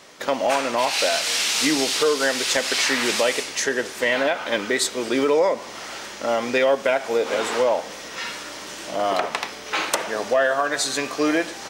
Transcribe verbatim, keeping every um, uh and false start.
come on and off that. You will program the temperature you would like it to trigger the fan at and basically leave it alone. Um, they are backlit as well. Uh, your wire harness is included.